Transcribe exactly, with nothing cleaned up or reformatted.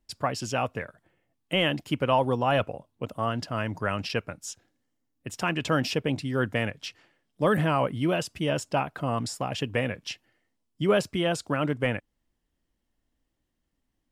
prices out there and keep it all reliable with on-time ground shipments. It's time to turn shipping to your advantage. Learn how at U S P S dot com slash advantage. U S P S Ground Advantage.